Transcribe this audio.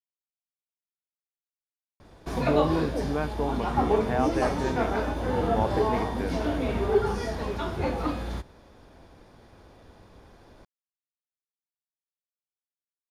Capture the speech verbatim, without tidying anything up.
Babamla üniversite olmasın, hayata yaklaşık muhabbetine gitti.